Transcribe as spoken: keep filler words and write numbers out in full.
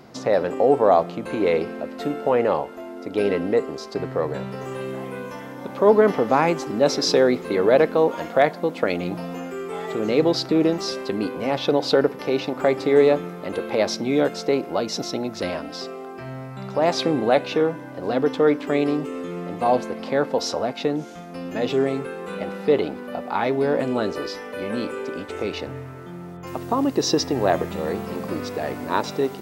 have an overall Q P A of two point oh to gain admittance to the program. The program provides the necessary theoretical and practical training to enable students to meet national certification criteria and to pass New York State licensing exams. Classroom lecture and laboratory training involves the careful selection, measuring, and fitting of eyewear and lenses unique to each patient. Ophthalmic Assisting Laboratory includes diagnostic